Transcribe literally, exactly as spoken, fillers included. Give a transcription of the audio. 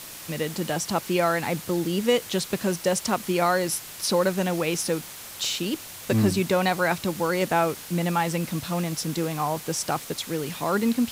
committed to desktop V R, and I believe it just because desktop V R is sort of in a way so cheap because mm. you don't ever have to worry about minimizing components and doing all of the stuff that's really hard in computing.